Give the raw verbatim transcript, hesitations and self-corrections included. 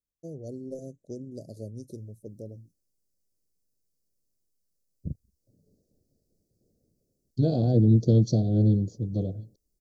ولا كل أغانيك المفضلة؟ لا عادي، ممكن أمسح الأغاني المفضلة عادي.